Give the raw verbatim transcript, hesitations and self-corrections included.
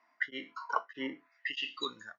พิพิพิชิตกุลครับ